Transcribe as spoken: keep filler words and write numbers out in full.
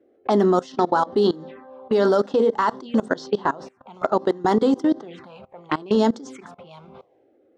and emotional well-being. We are located at the University House, and we're open Monday through Thursday from nine a m to six p m